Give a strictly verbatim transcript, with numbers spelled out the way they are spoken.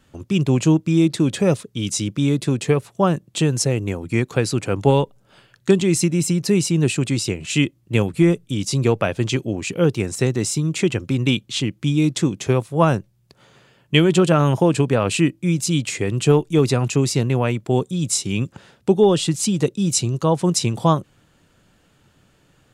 病毒株 B A 二十二 以及 B A 二十一 正在纽约快速传播。根据 C D C 最新的数据显示，纽约已经有 百分之五十二点三 的新确诊病例是 B A 二十一。纽约州长霍楚表示，预计全州又将出现另外一波疫情，不过实际的疫情高峰情况